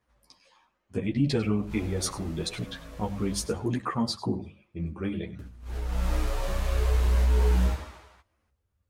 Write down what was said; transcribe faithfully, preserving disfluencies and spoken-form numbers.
The Idita-Road Area School District operates the Holy Cross School in Grayling.